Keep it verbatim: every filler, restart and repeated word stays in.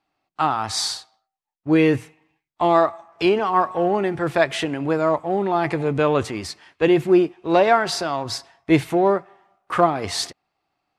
us with our in our own imperfection and with our own lack of abilities. But if we lay ourselves before Christ